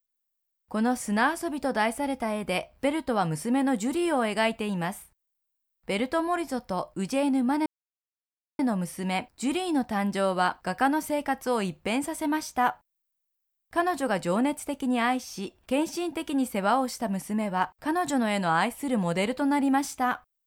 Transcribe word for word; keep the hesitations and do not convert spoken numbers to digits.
この砂遊びと題された絵で、ベルトは娘のジュリーを描いています。ベルト・モリゾとウジェーヌ・マネの娘、ジュリーの誕生は画家の生活を一変させました。彼女が情熱的に愛し、献身的に世話をした娘は、彼女の絵の愛するモデルとなりました。